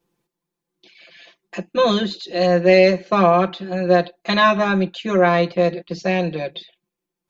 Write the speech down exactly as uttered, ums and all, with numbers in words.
At most, uh, they thought that another meteorite had descended.